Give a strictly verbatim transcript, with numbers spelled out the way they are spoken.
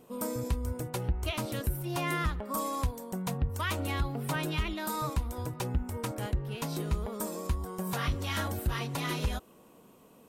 Kesho si yako, fanya ufanyalo, kumbuka kesho. Fanya ufanyayo.